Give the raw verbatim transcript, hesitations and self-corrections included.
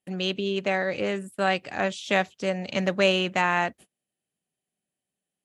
maybe there is like a shift in in the way that